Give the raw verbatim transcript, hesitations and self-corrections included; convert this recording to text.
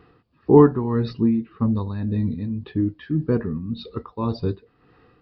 Four doors lead from the landing into two bedrooms, a closet